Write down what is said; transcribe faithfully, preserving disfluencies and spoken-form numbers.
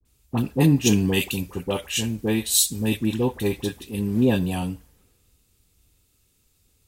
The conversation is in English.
An engine-making production base may be located in Mianyang.